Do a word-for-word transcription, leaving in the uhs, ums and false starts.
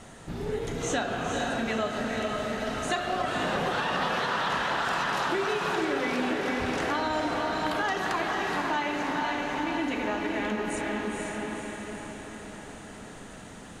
So, it's gonna be a little, so, really clearly, um, that is hard to come by, we can take it out of the ground.